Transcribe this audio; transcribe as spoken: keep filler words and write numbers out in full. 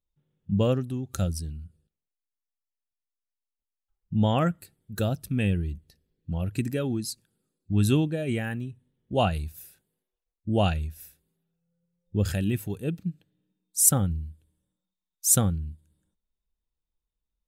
برضو cousin. Mark got married. مارك اتجوز. وزوجة يعني wife wife. وخلفوا ابن son son.